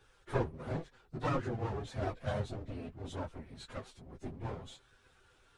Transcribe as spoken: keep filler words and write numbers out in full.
From night, the Doge Morris hat, as indeed was often his custom within doors.